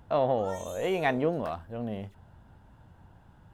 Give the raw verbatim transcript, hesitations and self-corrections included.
โอ้โหงานยุ่งเหรอช่วงนี้